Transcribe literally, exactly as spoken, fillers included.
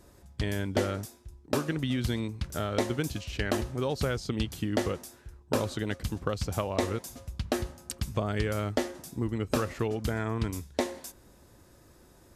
and uh, we're going to be using uh, the vintage channel. It also has some E Q, but we're also going to compress the hell out of it by uh, moving the threshold down and